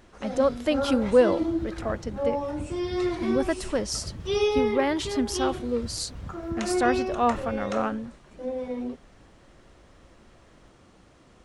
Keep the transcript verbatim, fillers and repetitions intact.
"I don't think you will," retorted Dick, and with a twist, he wrenched himself loose and started off on a run.